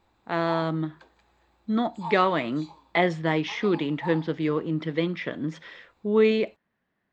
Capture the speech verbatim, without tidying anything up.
um, not going as they should in terms of your interventions, we